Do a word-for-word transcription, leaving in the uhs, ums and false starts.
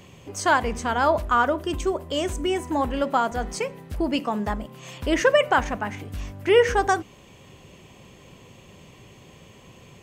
চার এছাড়াও আরও কিছু এসবিএস মডেলও পাওয়া যাচ্ছে খুবই কম দামে। এসবের পাশাপাশি ত্রিশ শতাংশ